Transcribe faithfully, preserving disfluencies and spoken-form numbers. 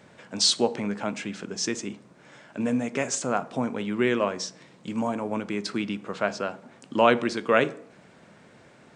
and swapping the country for the city. And then there gets to that point where you realise you might not want to be a Tweedy professor. Libraries are great,